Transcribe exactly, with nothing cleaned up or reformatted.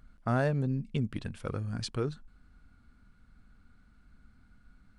I am an impudent fellow, I suppose.